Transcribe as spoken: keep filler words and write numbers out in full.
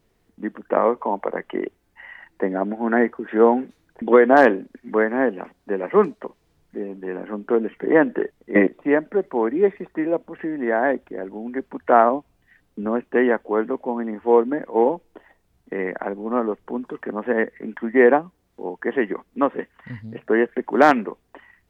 diputados como para que tengamos una discusión buena del, buena del, del asunto, de, del asunto del expediente. Eh, siempre podría existir la posibilidad de que algún diputado no esté de acuerdo con el informe o eh, alguno de los puntos que no se incluyeran o qué sé yo, no sé, uh-huh. Estoy especulando.